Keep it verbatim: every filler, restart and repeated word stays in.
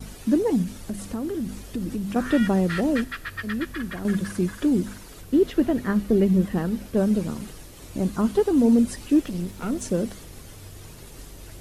The men are startled to be interrupted by a boy and looking down to see two, each with an apple in his hand, turned around, and after the moment's scrutiny answered,